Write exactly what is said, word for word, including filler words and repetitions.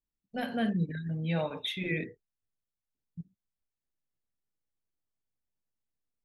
那那你呢？你有去？